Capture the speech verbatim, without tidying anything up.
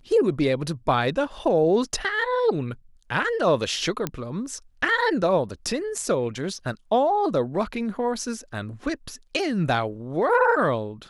he would be able to buy the whole town, and all the sugar plums, and all the tin soldiers, and all the rocking horses and whips in the world.